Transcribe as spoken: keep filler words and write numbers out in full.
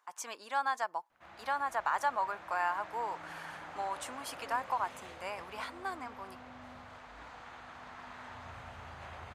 아침에 일어나자 먹, 일어나자마자 먹을 거야 하고 뭐 주무시기도 할 것 같은데 우리 한나는 보니까